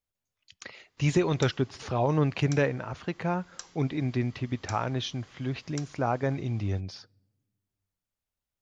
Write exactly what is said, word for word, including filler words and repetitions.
Diese unterstützt Frauen und Kinder in Afrika und in den tibetanischen Flüchtlingslagern Indiens.